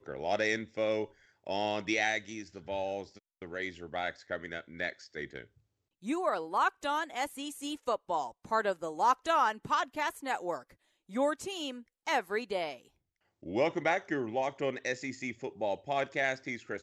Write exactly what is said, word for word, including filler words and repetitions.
A lot of info on the Aggies, the Vols, the Razorbacks coming up next. Stay tuned. You are Locked On S E C Football, part of the Locked On Podcast Network, your team every day. Welcome back to your Locked On S E C Football podcast. He's Chris